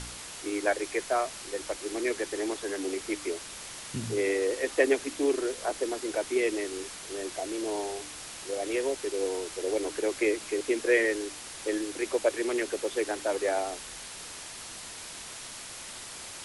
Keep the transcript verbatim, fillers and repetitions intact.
y la riqueza del patrimonio que tenemos en el municipio. Uh-huh. eh, este año Fitur hace más hincapié en el, en el camino lebaniego, pero, pero bueno, creo que, que siempre el, el rico patrimonio que posee Cantabria